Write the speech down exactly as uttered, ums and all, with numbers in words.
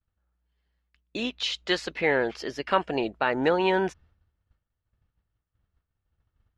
Each disappearance is accompanied by millions